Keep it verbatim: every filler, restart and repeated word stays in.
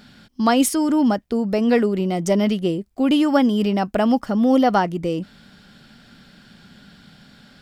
ಮೈಸೂರು ಮತ್ತು ಬೆಂಗಳೂರಿನ ಜನರಿಗೆ ಕುಡಿಯುವ ನೀರಿನ ಪ್ರಮುಖ ಮೂಲವಾಗಿದೆ.